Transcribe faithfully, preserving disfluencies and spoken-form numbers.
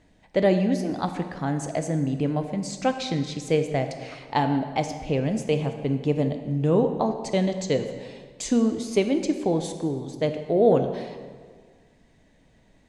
that are using Afrikaans as a medium of instruction. She says that um, as parents, they have been given no alternative to seventy-four schools that all